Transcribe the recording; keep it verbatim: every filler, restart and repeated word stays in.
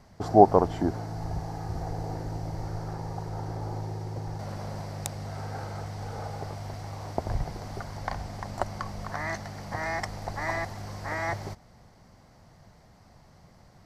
Весло торчит.